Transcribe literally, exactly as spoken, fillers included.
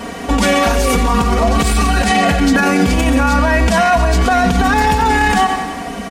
Tomorrow's too late, and I need her right now in my life.